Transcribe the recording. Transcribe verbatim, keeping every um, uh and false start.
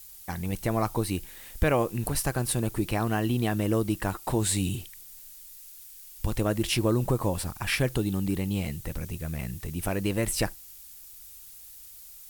anni, mettiamola così. Però in questa canzone qui, che ha una linea melodica così, poteva dirci qualunque cosa. Ha scelto di non dire niente praticamente, di fare dei versi a